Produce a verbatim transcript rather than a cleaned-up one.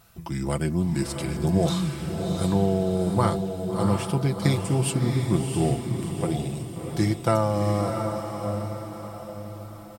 く言われるんですけれども、あのー、まああの人で提供する部分とやっぱりデータ